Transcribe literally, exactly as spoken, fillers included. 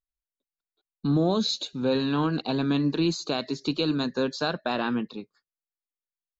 Most well-known elementary statistical methods are parametric.